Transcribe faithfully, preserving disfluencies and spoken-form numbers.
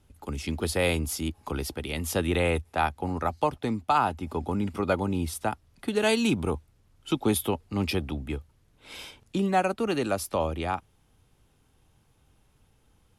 con i cinque sensi, con l'esperienza diretta, con un rapporto empatico con il protagonista, chiuderà il libro. Su questo non c'è dubbio. Il narratore della storia